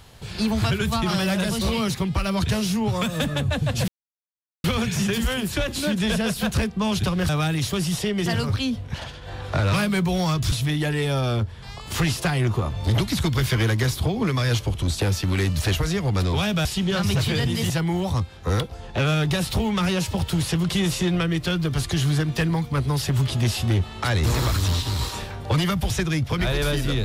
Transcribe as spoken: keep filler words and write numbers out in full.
Ils vont pas le pouvoir... Euh, la gastro, je compte pas l'avoir quinze jours. Hein. Si tu veux, je suis déjà sous traitement, je te remercie. Ah bah, allez, choisissez mes... Saloperie. Alors. Ouais, mais bon, je vais y aller euh, freestyle, quoi. Et donc, qu'est-ce que vous préférez, la gastro ou le mariage pour tous? Tiens, si vous voulez, fait choisir, Romano. Ouais, bah, si bien, non, ça fait des, des amours. Hein euh, gastro ou mariage pour tous? C'est vous qui décidez de ma méthode, parce que je vous aime tellement que maintenant, c'est vous qui décidez. Allez, c'est parti. On y va pour Cédric, premier coup de fil.